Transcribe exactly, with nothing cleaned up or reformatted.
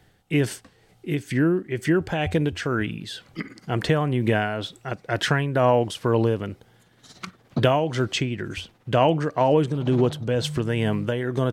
If if you're if you're packing the trees, I'm telling you guys, I, I train dogs for a living. Dogs are cheaters. Dogs are always going to do what's best for them. They are going to